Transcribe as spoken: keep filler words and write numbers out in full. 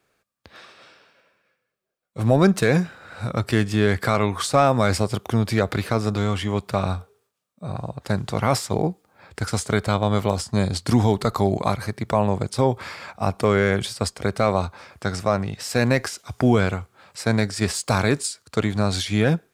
V momente, keď je Karl už sám a je zatrpknutý a prichádza do jeho života tento Russell, tak sa stretávame vlastne s druhou takou archetypálnou vecou a to je, že sa stretáva tzv. Senex a Puer. Senex je starec, ktorý v nás žije